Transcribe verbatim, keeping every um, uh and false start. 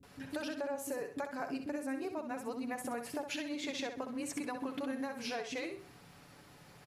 To, że teraz taka impreza nie pod nazwą Dni Miasta Ojcowca przeniesie się pod Miejski Dom Kultury na wrzesień,